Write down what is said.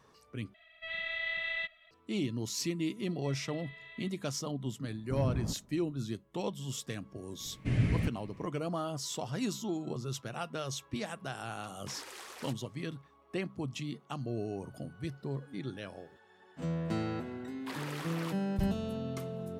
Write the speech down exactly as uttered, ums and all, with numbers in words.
Brin... E no Cine Emotion, indicação dos melhores filmes de todos os tempos. No final do programa, sorriso, as esperadas piadas. Vamos ouvir Tempo de Amor, com Vitor e Léo.